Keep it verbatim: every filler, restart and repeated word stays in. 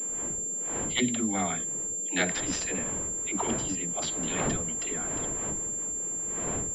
Hilde Warren, une actrice célèbre, est courtisée par son directeur du théâtre.